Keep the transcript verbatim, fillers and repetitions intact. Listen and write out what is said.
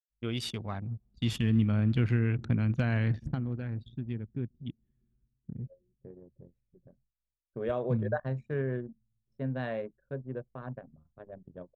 有一起玩，即使你们就是可能在散落在世界的各地。嗯对对对，是的。主要我觉得嗯还是现在科技的发展嘛，发展比较